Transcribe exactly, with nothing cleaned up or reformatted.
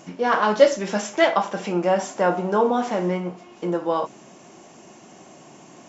Yeah, I'll just with a snap of the fingers, there will be no more famine in the world.